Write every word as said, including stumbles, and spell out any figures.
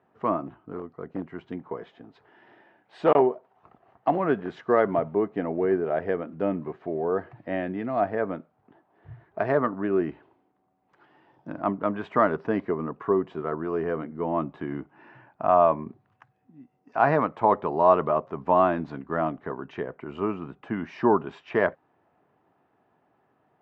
fun. They look like interesting questions. So I'm going to describe my book in a way that I haven't done before, and you know, I haven't, I haven't really. I'm, I'm just trying to think of an approach that I really haven't gone to. Um, I haven't talked a lot about the vines and ground cover chapters. Those are the two shortest chapters.